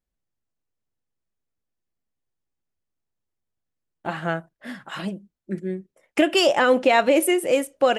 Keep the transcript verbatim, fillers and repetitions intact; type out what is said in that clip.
Ajá. Ay, ujú. Creo que aunque a veces es por